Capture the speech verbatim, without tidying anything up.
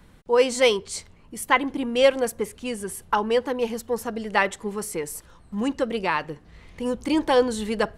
Oi, gente! Estar em primeiro nas pesquisas aumenta a minha responsabilidade com vocês. Muito obrigada! Tenho trinta anos de vida